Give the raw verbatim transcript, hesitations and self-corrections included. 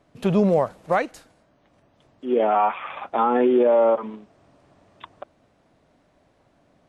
to do more, right? Yeah, I. Um...